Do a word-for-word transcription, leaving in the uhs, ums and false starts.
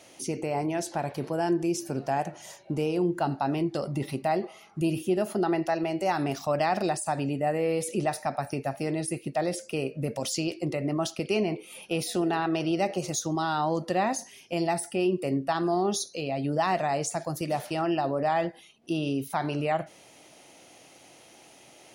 siete años para que puedan disfrutar de un campamento digital dirigido fundamentalmente a mejorar las habilidades y las capacitaciones digitales que de por sí entendemos que tienen. Es una medida que se suma a otras en las que intentamos eh, ayudar a esa conciliación laboral y familiar.